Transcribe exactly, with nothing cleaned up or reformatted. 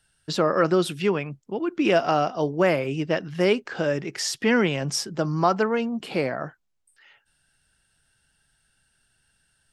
or, or those viewing, what would be a, a way that they could experience the mothering care